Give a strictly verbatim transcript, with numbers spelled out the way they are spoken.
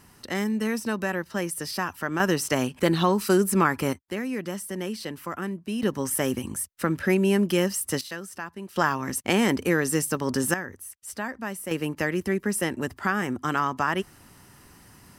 And there's no better place to shop for Mother's Day than Whole Foods Market. They're your destination for unbeatable savings, from premium gifts to show-stopping flowers and irresistible desserts. Start by saving thirty-three percent with Prime on all body...